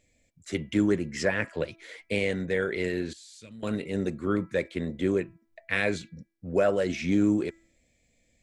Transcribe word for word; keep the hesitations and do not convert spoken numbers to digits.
to do it exactly. And there is someone in the group that can do it as well as you. If